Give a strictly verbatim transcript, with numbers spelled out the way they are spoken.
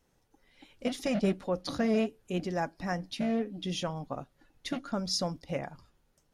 Il fait des portraits et de la peinture de genre, tout comme son père.